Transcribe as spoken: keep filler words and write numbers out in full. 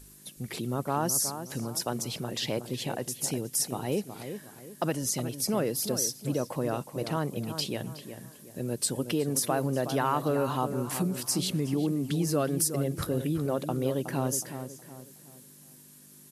Ein Klimagas, fünfundzwanzig Mal schädlicher als C O zwei. Aber das ist ja nichts Neues, dass Wiederkäuer Methan emittieren. Wenn wir zurückgehen, zweihundert Jahre, haben fünfzig Millionen Bisons in den Prärien Nordamerikas